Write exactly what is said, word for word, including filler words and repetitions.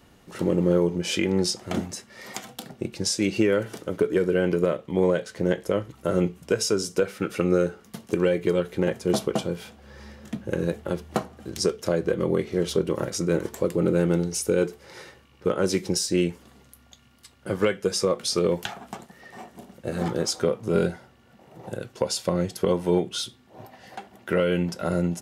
from one of my old machines, and you can see here I've got the other end of that Molex connector, and this is different from the, the regular connectors, which I've uh, I've zip tied them away here so I don't accidentally plug one of them in instead. But as you can see, I've rigged this up so um, it's got the uh, plus five, twelve volts ground, and